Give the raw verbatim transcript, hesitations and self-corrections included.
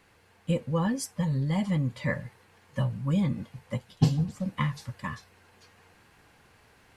It was the Levanter, the wind that came from Africa.